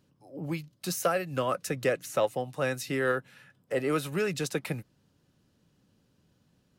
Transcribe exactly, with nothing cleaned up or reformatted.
we decided not to get cell phone plans here, and it was really just a con